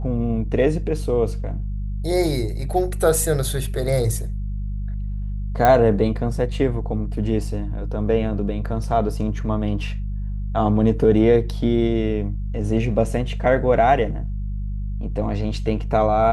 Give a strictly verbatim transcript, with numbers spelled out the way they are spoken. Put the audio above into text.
com treze pessoas, cara. E aí, e como que tá sendo a sua experiência? Cara, é bem cansativo, como tu disse. Eu também ando bem cansado, assim, ultimamente. É uma monitoria que exige bastante carga horária, né? Então a gente tem que estar lá